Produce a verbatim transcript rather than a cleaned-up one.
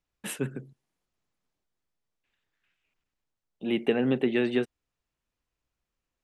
Literalmente yo, yo